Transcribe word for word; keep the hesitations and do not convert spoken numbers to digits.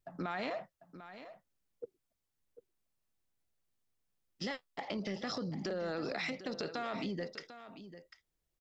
معايا معايا لا، انت هتاخد حته وتقطعها بايدك.